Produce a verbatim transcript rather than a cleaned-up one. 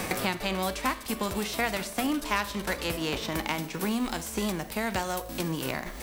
The campaign will attract people who share their same passion for aviation and dream of seeing the Paravello in the air.